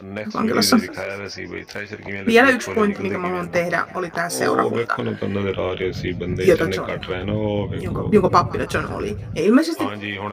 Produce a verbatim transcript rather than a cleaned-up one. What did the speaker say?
vankilassa. Vielä yksi pointti, mikä mä haluan tehdä, oli tämä seurakunta, jota John, jonka, jonka pappina John oli. Ja ilmeisesti